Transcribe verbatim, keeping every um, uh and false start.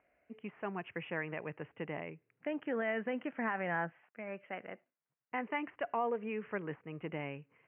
Thank you so much for sharing that with us today. Thank you, Liz. Thank you for having us. Very excited. And thanks to all of you for listening today.